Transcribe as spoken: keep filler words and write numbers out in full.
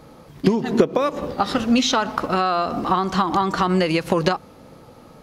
Դուք կպավ։ Ախր մի շարք անգամներ, երբ որ դա